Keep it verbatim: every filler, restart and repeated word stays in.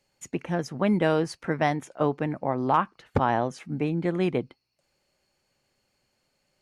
It's because Windows prevents open or locked files from being deleted.